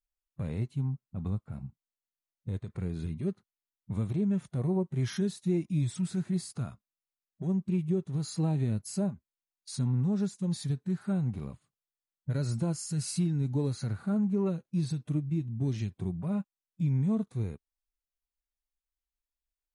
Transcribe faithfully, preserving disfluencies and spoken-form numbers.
по этим облакам. Это произойдет во время второго пришествия Иисуса Христа. Он придет во славе Отца со множеством святых ангелов. Раздастся сильный голос архангела, и затрубит Божья труба, и мертвые